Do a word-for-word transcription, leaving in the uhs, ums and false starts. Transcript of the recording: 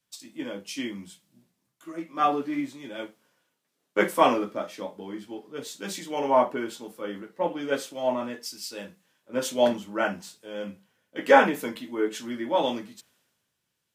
you know, tunes, great melodies, you know. Big fan of the Pet Shop Boys, but this this is one of my personal favourite. Probably this one and It's a Sin, and this one's Rent. And again, I think it works really well on the guitar.